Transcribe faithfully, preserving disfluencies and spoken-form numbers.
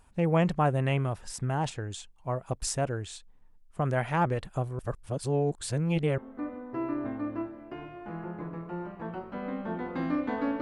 They went by the name of smashers or upsetters, from their habit of